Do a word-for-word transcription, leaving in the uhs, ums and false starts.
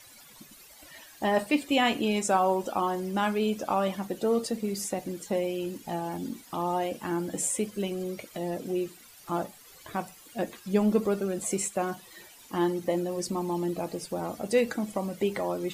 Uh, fifty-eight years old, I'm married, I have a daughter who's seventeen, um, I am a sibling, uh, with, I have a younger brother and sister, and then there was my mum and dad as well. I do come from a big Irish